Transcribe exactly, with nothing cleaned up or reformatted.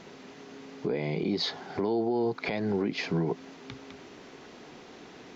Where is Lower Kent Ridge Road?